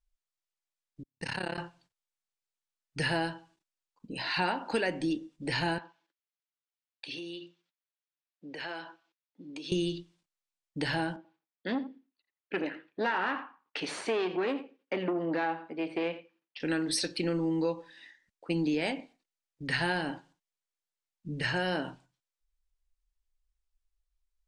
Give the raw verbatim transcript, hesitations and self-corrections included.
ध ध ह con la D, ध धी ध धी ध. Mm? Proviamo. La A che segue è lunga, vedete? C'è un strattino lungo, quindi è dha, dha.